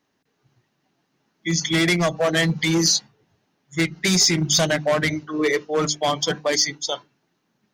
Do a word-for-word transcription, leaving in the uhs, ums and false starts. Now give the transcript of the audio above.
His leading opponent is Whitey Simpson, according to a poll sponsored by Simpson.